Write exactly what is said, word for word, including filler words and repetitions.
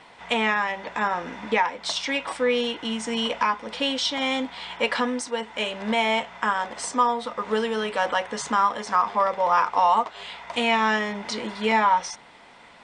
And um, yeah, it's streak-free, easy application. It comes with a mitt. Um, it smells really, really good. Like, the smell is not horrible at all. And yeah.